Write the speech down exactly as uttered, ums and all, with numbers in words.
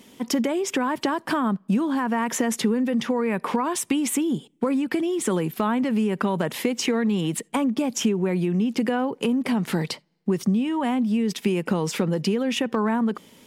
At todays drive dot com, you'll have access to inventory across B C, where you can easily find a vehicle that fits your needs and gets you where you need to go in comfort. With new and used vehicles from the dealership around the